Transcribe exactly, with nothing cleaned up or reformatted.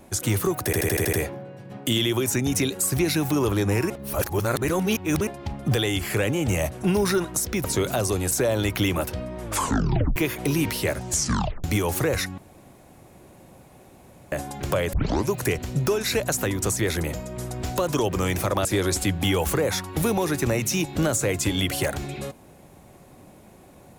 фрукты. Или вы ценитель свежевыловленной рыбы? Для их хранения нужен специоазонициальный климат. Как Липхер, Биофреш. Поэтому продукты дольше остаются свежими. Подробную информацию о свежести Биофреш вы можете найти на сайте Липхер.